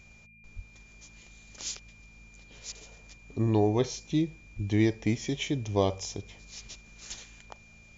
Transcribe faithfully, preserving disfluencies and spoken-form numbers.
новости две тысячи двадцать